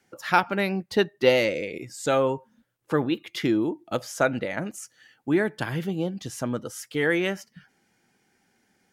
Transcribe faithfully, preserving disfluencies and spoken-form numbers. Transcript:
What's happening today? So for week two of Sundance, we are diving into some of the scariest